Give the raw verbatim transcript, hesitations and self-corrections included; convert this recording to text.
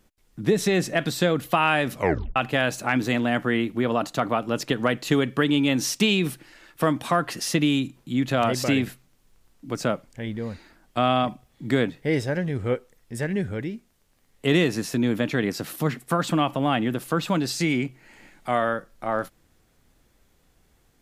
This is episode five of the podcast. I'm Zane Lamprey. We have a lot to talk about. Let's get right to it. Bringing in Steve from Park City, Utah. Hey, Steve, what's up? How you doing? Uh, good. Hey, is that a new hood? Is that a new hoodie? It is. It's the new Adventure hoodie. It's the first, first one off the line. You're the first one to see our our